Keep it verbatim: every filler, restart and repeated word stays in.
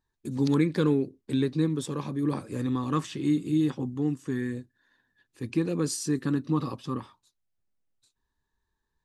الجمهورين كانوا الاتنين بصراحة بيقولوا يعني ما اعرفش ايه ايه حبهم في في كده، بس كانت متعة بصراحة.